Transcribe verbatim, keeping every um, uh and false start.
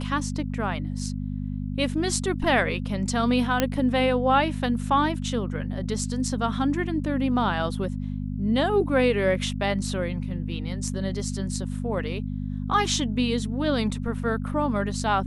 sarcastic dryness. If Mister Perry can tell me how to convey a wife and five children a distance of one hundred thirty miles with no greater expense or inconvenience than a distance of forty, I should be as willing to prefer Cromer to South